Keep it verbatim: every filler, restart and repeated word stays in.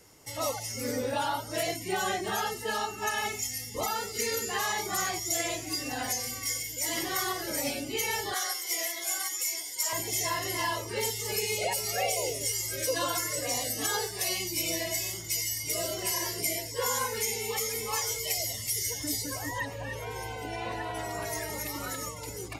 Shoot up with your nose so bright, won't you guide my sleigh tonight? And all the reindeer laughing, and they shouted out with glee. Rudolph the red-nosed reindeer, you'll have victory.